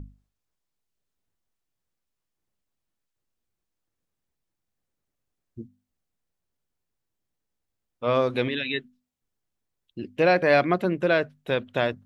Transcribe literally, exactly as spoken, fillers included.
اه جميلة جدا. طلعت هي عامة، طلعت بتاعت